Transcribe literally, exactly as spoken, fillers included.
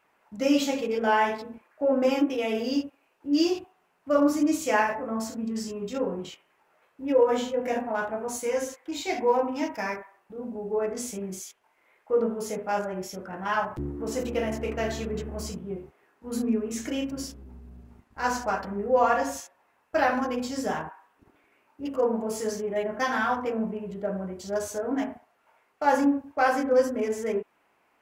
deixa aquele like, comentem aí e vamos iniciar o nosso videozinho de hoje. E hoje eu quero falar para vocês que chegou a minha carta do Google AdSense. Quando você faz aí seu canal, você fica na expectativa de conseguir os mil inscritos, as quatro mil horas para monetizar. E como vocês viram aí no canal, tem um vídeo da monetização, né? Fazem quase dois meses aí